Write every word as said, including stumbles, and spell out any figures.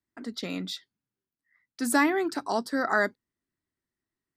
to change. Desiring to alter our